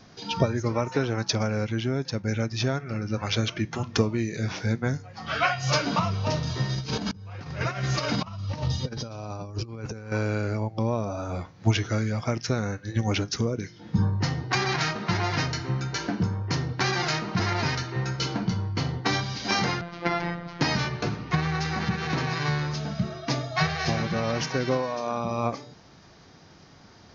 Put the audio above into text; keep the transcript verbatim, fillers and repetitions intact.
Espadiko partez, hementxe gare berrizue, txape irratixan, laureta mazazpi punto bi F M. Eta ordu bete egongo ba, musika dira jartzen inungo zentzu barik. Eta azteko ba,